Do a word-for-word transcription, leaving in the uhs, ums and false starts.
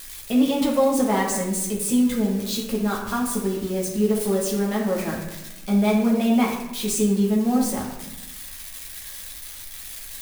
In the intervals of absence, it seemed to him that she could not possibly be as beautiful as he remembered her, and then when they met, she seemed even more so.